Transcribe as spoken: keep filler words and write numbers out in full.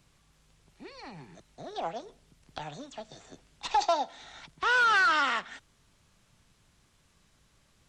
음, 요리, 요리 저기. 아!